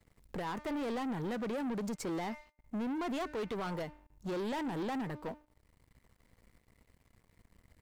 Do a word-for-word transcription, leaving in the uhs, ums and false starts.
பிரார்த்தனை எல்லாம் நல்லபடியா முடிஞ்சுச்சுல்ல? நிம்மதியா போயிட்டு வாங்க, எல்லாம் நல்லா நடக்கும்.